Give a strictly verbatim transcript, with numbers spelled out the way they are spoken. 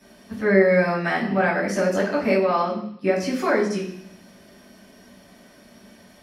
through and whatever. So it's like, okay, well, you have two fours. Do you